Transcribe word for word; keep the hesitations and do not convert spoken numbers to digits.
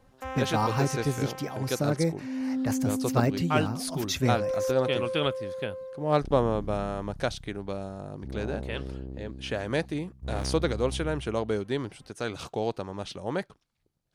בבית sich die Aussage, dass das zweite Jahr oft schwerer ist. כן, אלטרנטיב, כן. כמו אלט במקש, כאילו, במקלדת. כן. שהאמת היא, הסוד הגדול שלהם, שלא הרבה יודעים, הם פשוט יצא לי לחקור אותם ממש לעומק.